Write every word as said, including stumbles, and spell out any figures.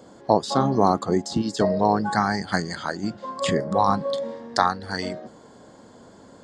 學生話佢知眾安街係喺荃灣，但係